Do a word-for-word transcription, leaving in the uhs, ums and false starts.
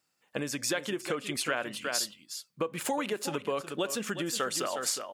and his executive, his executive coaching, coaching strategies. strategies. But before we get, before to, the we get to the book, let's introduce, let's introduce ourselves. ourselves.